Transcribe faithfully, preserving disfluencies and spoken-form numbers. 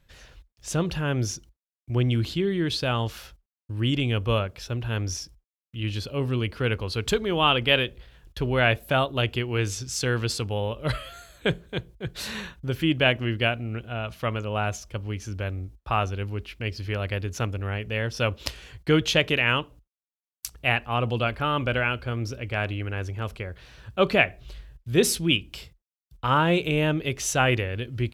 sometimes when you hear yourself reading a book, sometimes you're just overly critical. So it took me a while to get it to where I felt like it was serviceable. The feedback we've gotten uh, from it the last couple weeks has been positive, which makes me feel like I did something right there. So go check it out at audible dot com, Better Outcomes, A Guide to Humanizing Healthcare. Okay, this week I am excited